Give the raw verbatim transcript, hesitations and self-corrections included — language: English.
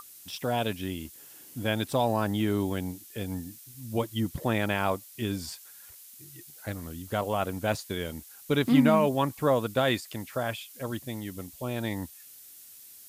strategy, then it's all on you, and and what you plan out is, I don't know, you've got a lot invested in. But if you mm-hmm. know one throw of the dice can trash everything you've been planning,